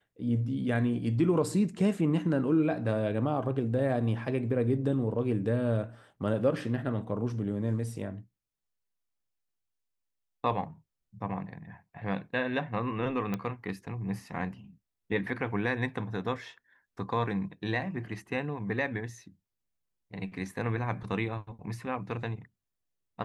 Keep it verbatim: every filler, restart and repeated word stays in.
يدي يعني يديله رصيد كافي ان احنا نقول له لا ده يا جماعه الراجل ده يعني حاجه كبيره جدا، والراجل ده ما نقدرش ان احنا ما نقارنوش بليونيل ميسي يعني. طبعا طبعا يعني احنا لا لا، احنا نقدر نقارن كريستيانو بميسي عادي. هي الفكره كلها ان انت ما تقدرش تقارن لعب كريستيانو بلعب ميسي. يعني كريستيانو بيلعب بطريقه وميسي بيلعب بطريقه تانية.